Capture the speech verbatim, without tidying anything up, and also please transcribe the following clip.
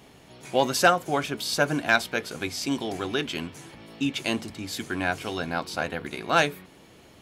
While the South worships seven aspects of a single religion, each entity supernatural and outside everyday life,